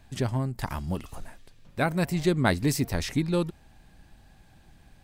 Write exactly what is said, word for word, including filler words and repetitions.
جهان تأمل کند. در نتیجه مجلسی تشکیل داد